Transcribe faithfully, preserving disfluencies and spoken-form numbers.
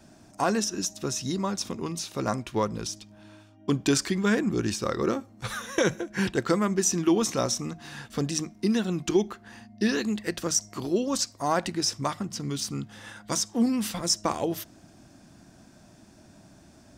alles ist, was jemals von uns verlangt worden ist. Und das kriegen wir hin, würde ich sagen, oder? Da können wir ein bisschen loslassen von diesem inneren Druck, irgendetwas Großartiges machen zu müssen, was unfassbar auf